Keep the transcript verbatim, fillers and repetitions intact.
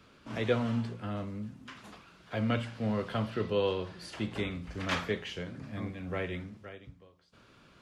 I don't, um, I'm much more comfortable speaking through my fiction and, and writing, writing books.